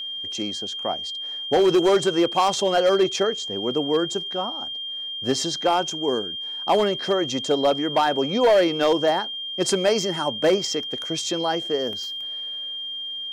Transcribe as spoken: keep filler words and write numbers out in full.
Jesus Christ. What were the words of the apostle in that early church? They were the words of God. This is God's Word. I want to encourage you to love your Bible. You already know that. It's amazing how basic the Christian life is.